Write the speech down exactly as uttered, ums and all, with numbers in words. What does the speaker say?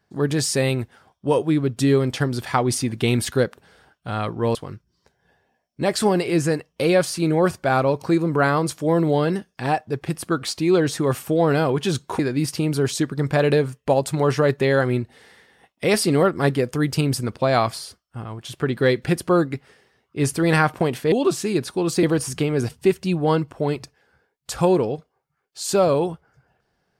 We're just saying what we would do in terms of how we see the game script uh, roll. One. Next one is an A F C North battle. Cleveland Browns four and one at the Pittsburgh Steelers, who are four and oh, which is cool that these teams are super competitive. Baltimore's right there. I mean, A F C North might get three teams in the playoffs, uh, which is pretty great. Pittsburgh is three and a half point favorite. Cool to see. It's cool to see. This game is a fifty-one point total. So